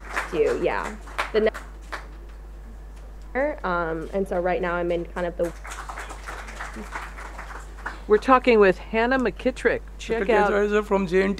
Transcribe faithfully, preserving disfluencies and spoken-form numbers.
do, yeah. The next, um, and so right now I'm in kind of the... We're talking with Hannah McKittrick. Check out... from J N T